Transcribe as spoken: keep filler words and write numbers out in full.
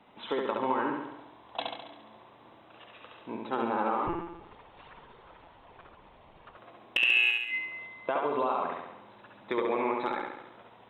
scrape the horn and turn that on. That was loud. Do it one more time.